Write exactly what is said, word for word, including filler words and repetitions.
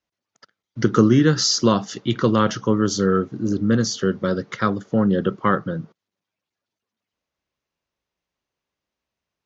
The Goleta Slough Ecological Reserve is administered by the California Department.